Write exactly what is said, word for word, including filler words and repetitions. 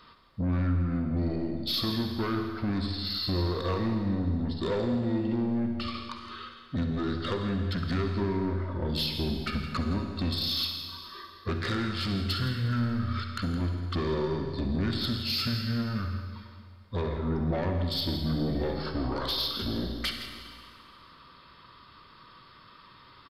we will celebrate with uh, Alan, with Alan Lord in their coming together. I just want to commit this occasion to you, commit uh, the message to you, uh, remind us of your love for us, Lord.